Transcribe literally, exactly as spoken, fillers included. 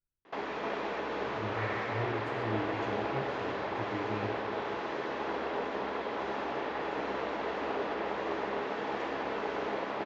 嗯哼，然后自己怎么开口呢？就比如说